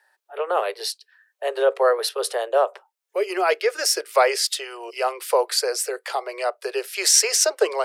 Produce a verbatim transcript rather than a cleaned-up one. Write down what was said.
I don't know. I just ended up where I was supposed to end up. Well, you know, I give this advice to young folks as they're coming up, that if you see something like